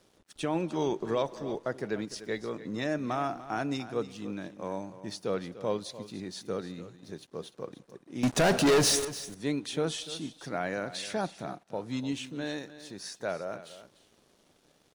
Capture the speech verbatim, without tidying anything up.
W ciągu roku akademickiego nie ma ani godziny o historii Polski czy historii Rzeczpospolitej. I tak jest w większości krajach świata. Powinniśmy się starać,